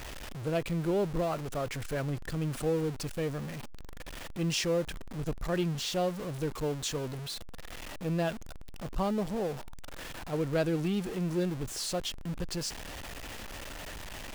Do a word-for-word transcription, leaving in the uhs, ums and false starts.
that I can go abroad without your family coming forward to favor me. In short, with a parting shove of their cold shoulders, and that, upon the whole, I would rather leave England with such impetus